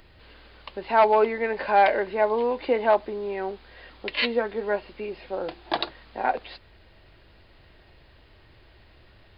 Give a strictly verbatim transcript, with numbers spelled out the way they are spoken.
with how well you're going to cut, or if you have a little kid helping you, which these are good recipes for that.